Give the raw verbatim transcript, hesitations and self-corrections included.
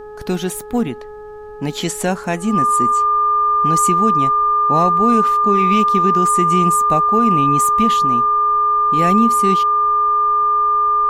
Кто же спорит? На часах одиннадцать. Но сегодня у обоих в кои веки выдался день спокойный и неспешный, и они все еще